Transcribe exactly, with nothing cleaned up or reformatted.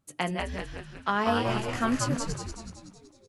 and I have come to